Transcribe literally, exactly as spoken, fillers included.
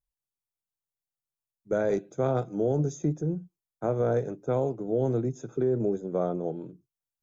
By twa moarnbesiten hawwe wy in tal gewoane lytse flearmûzen waarnommen.